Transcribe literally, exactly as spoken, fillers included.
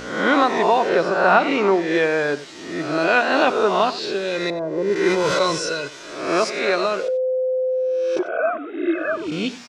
man tillbaka, så det här blir nog eh, en öppen match med väldigt målchanser. Jag spelar